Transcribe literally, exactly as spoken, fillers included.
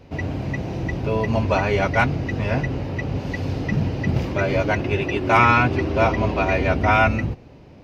itu membahayakan ya, membahayakan diri kita, juga membahayakan